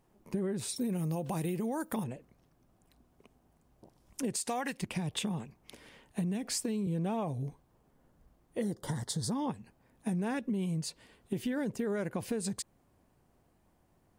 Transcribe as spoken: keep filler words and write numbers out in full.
there was, you know, nobody to work on it. It started to catch on. And next thing you know, it catches on. And that means if you're in theoretical physics,